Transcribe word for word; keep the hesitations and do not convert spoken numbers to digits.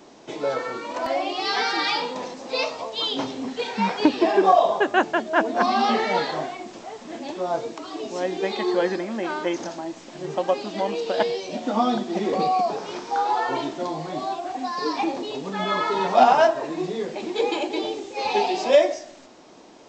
O Ed bem que a Ed nem deita mais, ele só bota os mãos nos pés. fifty-six?